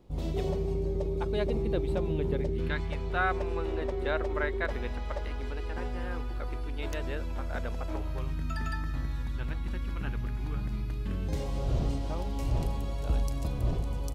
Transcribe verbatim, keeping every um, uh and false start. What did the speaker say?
Yep. Aku yakin kita bisa mengejar jika kita mengejar mereka dengan cepat. Ya gimana caranya? Buka pintunya ini aja, ada empat tombol. Sedangkan kita cuma ada berdua. Tahu?